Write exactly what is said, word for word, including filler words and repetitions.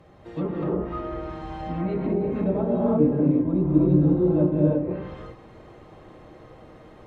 पूरी